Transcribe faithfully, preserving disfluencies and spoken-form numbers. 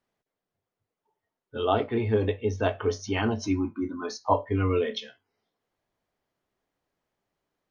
The likelihood is that Christianity would be the most popular religion.